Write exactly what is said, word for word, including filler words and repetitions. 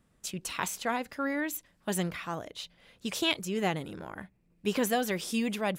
to test drive careers was in college. You can't do that anymore because those are huge red